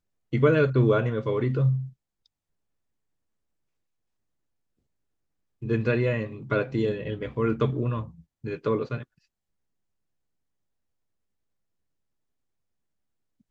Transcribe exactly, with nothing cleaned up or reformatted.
¿Y cuál era tu anime favorito? ¿Entraría en, para ti el, el mejor, el top uno de todos los animes?